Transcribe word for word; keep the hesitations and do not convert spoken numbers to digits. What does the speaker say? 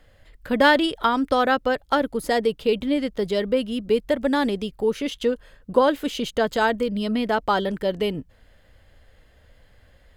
खढारी आमतौरा पर हर कुसै दे खेढने दे तजरबे गी बेह्तर बनाने दी कोशश च गोल्फ शिश्टाचार दे नियमें दा पालन करदे न।